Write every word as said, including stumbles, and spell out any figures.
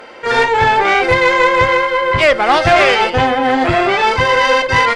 Eh, balance!